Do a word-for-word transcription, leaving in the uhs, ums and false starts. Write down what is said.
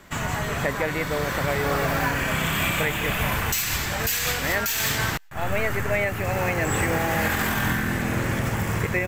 Sadyal dito saka yung presyo. Ayan. Ah, mayans, ito mayans yung ano mayans yung ito yung